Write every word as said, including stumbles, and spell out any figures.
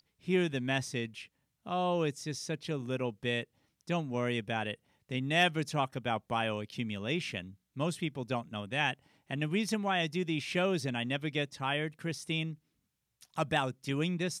hear the message, oh, it's just such a little bit, don't worry about it. They never talk about bioaccumulation. Most people don't know that. And the reason why I do these shows and I never get tired, Christine, about doing this